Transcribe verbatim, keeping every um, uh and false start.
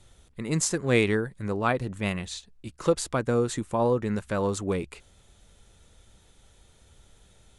An instant later, and the light had vanished, eclipsed by those who followed in the fellow's wake.